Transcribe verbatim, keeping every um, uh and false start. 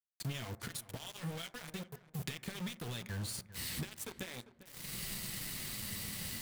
you know, Chris Paul or whoever, I think they could have beat the Lakers. That's the thing.